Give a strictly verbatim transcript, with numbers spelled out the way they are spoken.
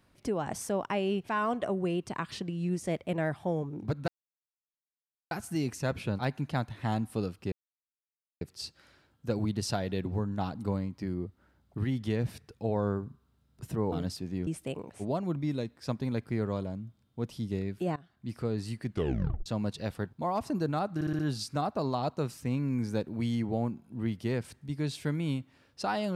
to us. So I found a way to actually use it in our home. But that, that's the exception. I can count a handful of gifts that we decided we're not going to re-gift or throw, honest with you. These things. One would be like something like Kuya Roland, what he gave. Yeah. Because you could throw so much effort. More often than not, there's not a lot of things that we won't re-gift. Because for me, sayang